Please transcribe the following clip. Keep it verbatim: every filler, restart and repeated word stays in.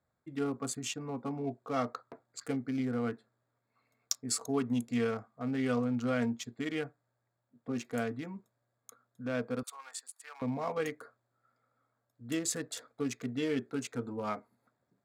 Видео посвящено тому, как скомпилировать исходники Unreal Engine четыре точка один для операционной системы Maverick десять точка девять точка два.